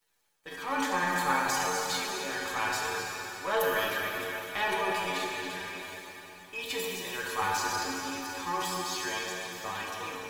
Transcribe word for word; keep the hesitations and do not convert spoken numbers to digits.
The contract class has two interclasses, weather entry and location entry. Each of these interclasses contains constant strings defined tables.